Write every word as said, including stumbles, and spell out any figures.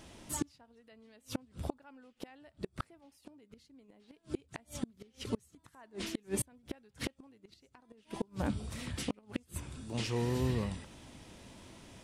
chargé d'animation du programme local de prévention des déchets ménagers et assimilés au CITRAD, qui est le syndicat de traitement des déchets Ardèche Drôme. Bonjour Brice. Bonjour.